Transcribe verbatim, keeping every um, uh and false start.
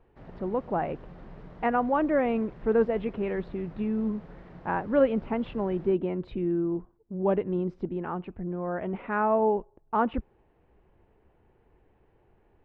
to look like. And I'm wondering, for those educators who do uh, really intentionally dig into what it means to be an entrepreneur and how entrepreneurs